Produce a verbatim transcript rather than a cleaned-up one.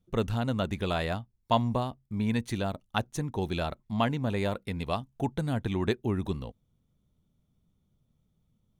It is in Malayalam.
പ്രധാന നദികളായ പമ്പ, മീനച്ചിലാർ, അച്ചൻകോവിലാർ, മണിമലയാർ എന്നിവ കുട്ടനാട്ടിലൂടെ ഒഴുകുന്നു.